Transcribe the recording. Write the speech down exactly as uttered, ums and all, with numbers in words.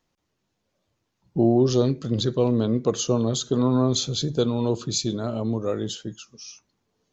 Ho usen principalment persones que no necessiten una oficina amb horaris fixos.